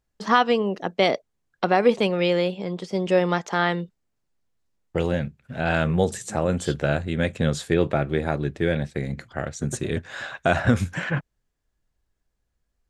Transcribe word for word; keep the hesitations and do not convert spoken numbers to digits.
having a bit of everything really and just enjoying my time. Brilliant. Um, multi-talented there. You're making us feel bad. We hardly do anything in comparison to you. Um,